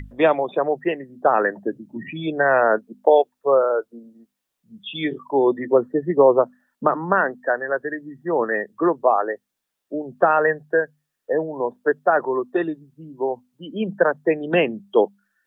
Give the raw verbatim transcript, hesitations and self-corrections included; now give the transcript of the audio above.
Abbiamo, siamo pieni di talent, di cucina, di pop, di, di circo, di qualsiasi cosa, ma manca nella televisione globale un talent e uno spettacolo televisivo di intrattenimento